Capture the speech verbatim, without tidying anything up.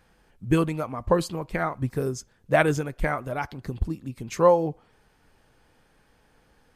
building up my personal account because that is an account that I can completely control.